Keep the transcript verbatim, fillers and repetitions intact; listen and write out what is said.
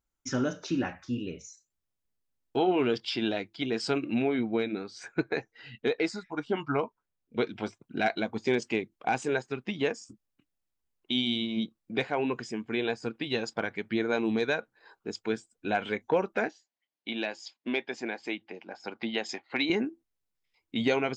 son los chilaquiles. Uh, los chilaquiles son muy buenos. E- Esos, por ejemplo, bu- pues la, la cuestión es que hacen las tortillas y deja uno que se enfríen las tortillas para que pierdan humedad. Después las recortas y las metes en aceite. Las tortillas se fríen y ya una vez